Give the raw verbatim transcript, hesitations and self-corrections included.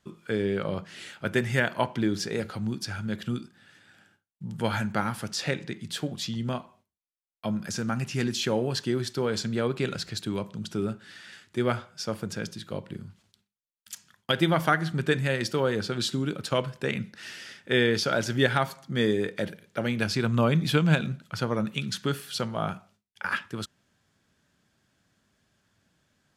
øh, og, og den her oplevelse af at komme ud til ham med Knud, hvor han bare fortalte i to timer om altså mange af de her lidt sjove og skæve historier, som jeg jo ikke ellers kan støve op nogle steder. Det var så fantastisk at opleve. Og det var faktisk med den her historie, jeg så vil slutte og toppe dagen. Øh, så altså vi har haft med, at der var en, der har set ham nøgen i svømmehallen, og så var der en engelsk bøf, som var, ah, det var